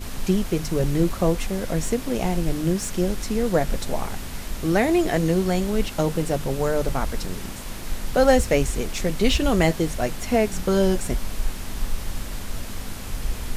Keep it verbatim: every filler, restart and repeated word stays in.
deep into a new culture, or simply adding a new skill to your repertoire. Learning a new language opens up a world of opportunities. But let's face it, traditional methods like textbooks and